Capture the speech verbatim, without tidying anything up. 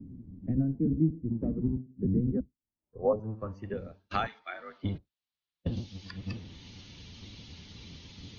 And until this discovery, the danger wasn't considered a high priority.